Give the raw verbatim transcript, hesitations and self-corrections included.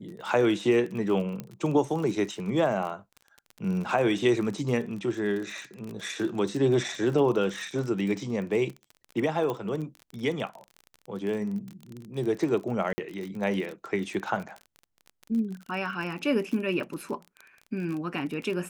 还有一些那种中国风的一些庭院啊，嗯，还有一些什么纪念，就是石嗯石，我记得一个石头的狮子的一个纪念碑，里边还有很多野鸟，我觉得那个这个公园也也应该也可以去看看。嗯，好呀好呀，这个听着也不错。嗯，我感觉这个